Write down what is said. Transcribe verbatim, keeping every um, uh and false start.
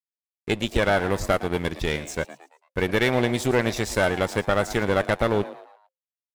e dichiarare lo stato d'emergenza. Prenderemo le misure necessarie, la separazione della Catalogna